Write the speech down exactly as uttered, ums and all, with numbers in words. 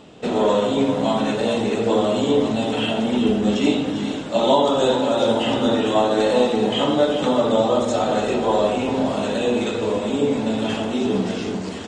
إبراهيم وعلى آل إبراهيم إنك حميد مجيد. اللهم بارك على محمد وعلى آل محمد كما باركت على إبراهيم وعلى آل إبراهيم إنك حميد مجيد.